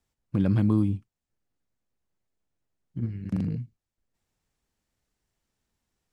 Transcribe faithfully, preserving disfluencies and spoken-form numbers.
mười lăm hai mươi. Ừm,